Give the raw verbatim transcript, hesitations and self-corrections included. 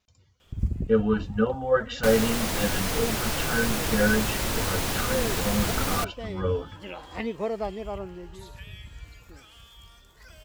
It was no more exciting than an overturned carriage or a train going across the road.